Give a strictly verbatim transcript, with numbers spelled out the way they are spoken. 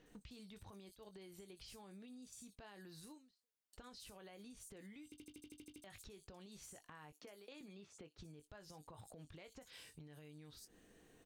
Au pile du premier tour des élections municipales, Zoom sur la liste L U T R qui est en lice à Calais, une liste qui n'est pas encore complète. Une réunion